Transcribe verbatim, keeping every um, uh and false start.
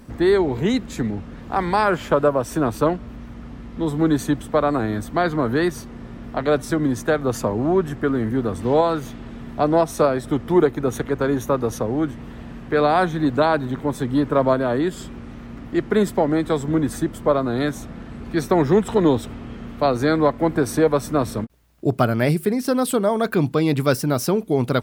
ter o ritmo, a marcha da vacinação nos municípios paranaenses. Mais uma vez, agradecer o Ministério da Saúde pelo envio das doses, a nossa estrutura aqui da Secretaria de Estado da Saúde, pela agilidade de conseguir trabalhar isso, e principalmente aos municípios paranaenses que estão juntos conosco, fazendo acontecer a vacinação. O Paraná é referência nacional na campanha de vacinação contra a